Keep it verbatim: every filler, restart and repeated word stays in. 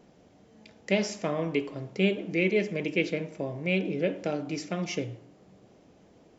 Tests found they contained various medication for male erectile dysfunction.